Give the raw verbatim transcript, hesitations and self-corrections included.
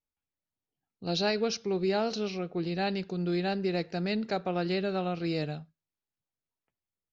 Les aigües pluvials es recolliran i conduiran directament cap a la llera de la riera.